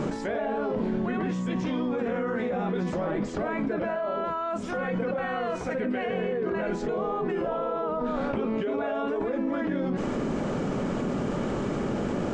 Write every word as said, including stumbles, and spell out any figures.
spell. We wish that you would hurry up and strike, strike the bell, strike the bell, second mate, let us go below. Look, you're well to win when you